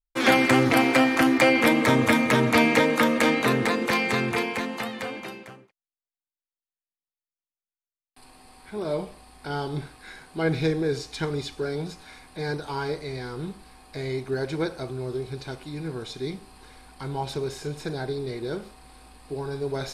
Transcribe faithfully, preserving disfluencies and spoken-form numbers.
Hello, um, my name is Tony Springs, and I am a graduate of Northern Kentucky University. I'm also a Cincinnati native, born in the West